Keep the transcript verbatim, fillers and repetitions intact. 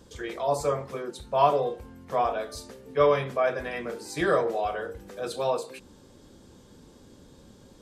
industry also includes bottled products going by the name of Zero Water, as well as